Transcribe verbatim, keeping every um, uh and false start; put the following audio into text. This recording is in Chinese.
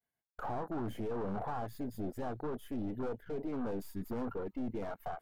考古学文化是指在过去一个特定的时间和地点反